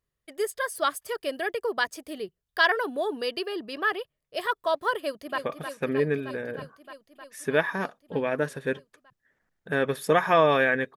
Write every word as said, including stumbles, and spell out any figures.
ନିର୍ଦ୍ଦିଷ୍ଟ ସ୍ୱାସ୍ଥ୍ୟ କେନ୍ଦ୍ରଟିକୁ ବାଛିଥିଲି କାରଣ ମୋ ମେଡିୱେଲ୍ ବୀମାରେ ଏହା କଭର୍ ହେଉଥିବା أكثر من ال- السباحة وبعدها سافرت. آه، بس بصراحة يعني